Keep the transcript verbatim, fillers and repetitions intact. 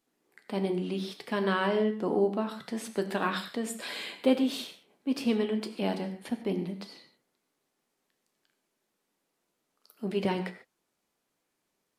deinen Lichtkanal beobachtest, betrachtest, der dich mit Himmel und Erde verbindet. Und wie dein